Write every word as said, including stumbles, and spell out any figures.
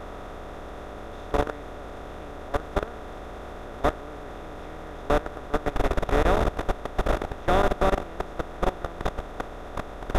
Story of King Arthur, the Martin Luther King Junior's letter from Birmingham jail, the John Bunyan's The Pilgrim's